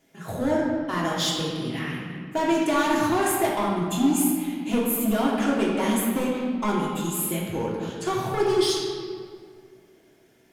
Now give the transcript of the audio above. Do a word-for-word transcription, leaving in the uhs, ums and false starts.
خور براش بگیرن و به درخواست آمیتیس هدسیاک رو به دست آمیتیس سپرد تا خودش